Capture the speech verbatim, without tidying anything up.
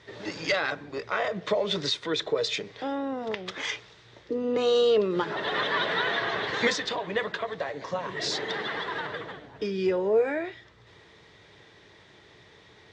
Yeah, I have problems with this first question. Oh, name. Mister Todd, we never covered that in class. Your